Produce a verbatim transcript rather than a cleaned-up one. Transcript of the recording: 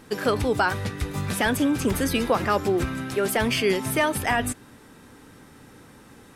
客户吧。详情请咨询广告部，邮箱是 sales at